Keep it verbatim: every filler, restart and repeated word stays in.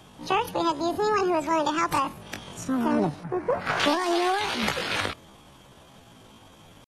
church, we had to use anyone who was willing to help us. So wonderful. Mm-hmm. Well, you know what?